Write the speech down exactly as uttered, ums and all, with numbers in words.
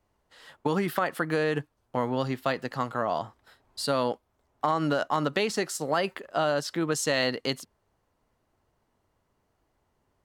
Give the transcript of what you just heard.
Will he fight for good, or will he fight to conquer all? So on the on the basics, like uh, Scuba said, it's